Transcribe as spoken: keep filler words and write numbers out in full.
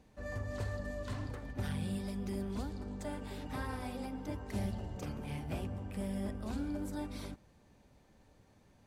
Heilende Mutter, heilende Göttin, erwecke unsere